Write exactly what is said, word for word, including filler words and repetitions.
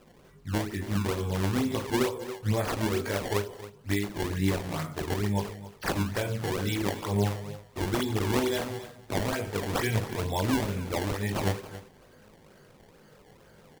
Lo que el movimiento puro no ha sido el caso de los días martes. Lo vimos tanto de libros como Rodrigo Rueda, tomar percusiones como habían hecho